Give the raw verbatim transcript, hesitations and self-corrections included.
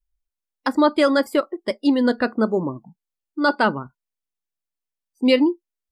а смотрел на все это именно как на бумагу, на товар. Смирни